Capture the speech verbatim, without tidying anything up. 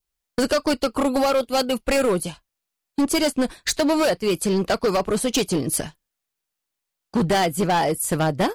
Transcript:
за какой-то круговорот воды в природе? Интересно, что бы вы ответили на такой вопрос, учительница? Куда девается вода,